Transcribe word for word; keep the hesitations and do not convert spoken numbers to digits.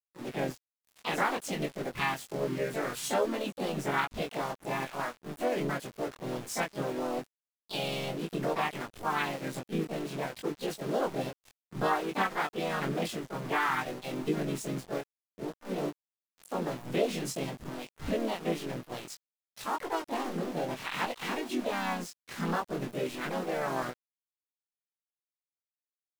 because as I've attended for the past four years, there are so many things that I pick up that are very much applicable in the secular world, and you can go back and apply it. There's a few things you got to tweak just a little bit, but you talk about being on a mission from God and, and doing these things, but, you know, from a vision standpoint, putting that vision in place. Talk about that a little bit. Like, how, did, how did you guys come up with a vision? I know there are